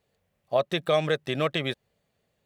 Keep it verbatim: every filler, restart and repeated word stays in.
ଅତି କମ୍‌ରେ ତିନୋଟି